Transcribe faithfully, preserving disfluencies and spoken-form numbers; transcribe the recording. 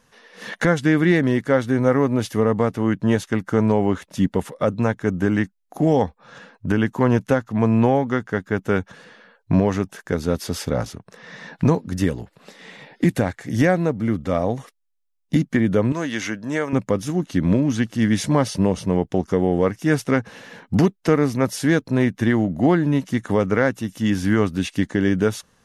Каждое время и каждая народность вырабатывают несколько новых типов, однако далеко, далеко не так много, как это может казаться сразу. Но к делу. Итак, я наблюдал, и передо мной ежедневно под звуки музыки весьма сносного полкового оркестра, будто разноцветные треугольники, квадратики и звездочки калейдоскопа,